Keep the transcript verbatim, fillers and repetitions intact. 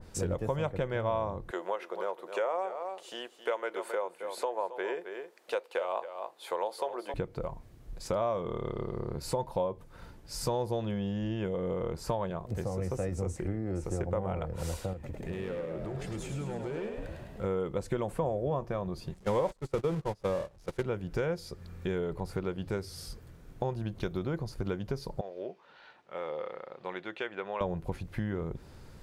C'est la première caméra que moi je connais en tout cas, qui permet de faire du cent vingt p, quatre K sur l'ensemble du capteur. Ça, euh, sans crop, sans ennui, euh, sans rien. Et, et sans ça, ça, ça c'est pas mal. Et euh, donc je me suis demandé, euh, parce qu'elle en fait en RAW interne aussi. Et on va voir ce que ça donne quand ça, ça fait de la vitesse, et euh, quand ça fait de la vitesse en dix bits quatre deux deux, et quand ça fait de la vitesse en RAW. Euh, dans les deux cas, évidemment, là on ne profite plus. Euh,